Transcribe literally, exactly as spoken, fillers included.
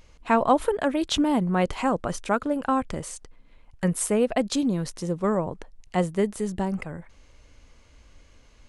How often a rich man might help a struggling artist and save a genius to the world, as did this banker.